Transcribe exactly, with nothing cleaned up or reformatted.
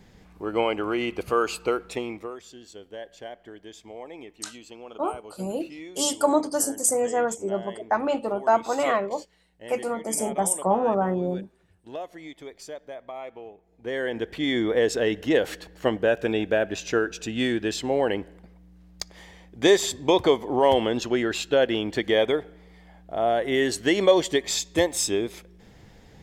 We're going to read the first thirteen verses of that chapter this morning. If you're using one of the Bibles in the pew, ¿y cómo tú te sientes en ese vestido? Porque también tú no te vas a poner algo que tú no te sientas cómoda en él. Love for you to accept that Bible there in the pew as a gift from Bethany Baptist Church to you this morning. This book of Romans we are studying together uh, is the most extensive